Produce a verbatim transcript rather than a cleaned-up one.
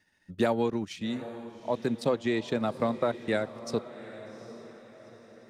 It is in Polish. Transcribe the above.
Białorusi, o tym, co dzieje się na frontach, jak co